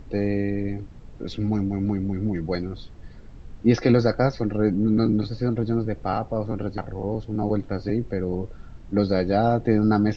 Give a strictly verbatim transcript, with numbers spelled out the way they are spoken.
de pues, muy, muy, muy, muy, muy buenos. Y es que los de acá son, re- no, no sé si son rellenos de papa o son rellenos de arroz, una vuelta así, pero los de allá tienen una mezcla